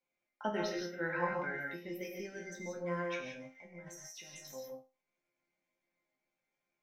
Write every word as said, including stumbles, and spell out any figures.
Others prefer home birth because they feel it is more natural and less stressful.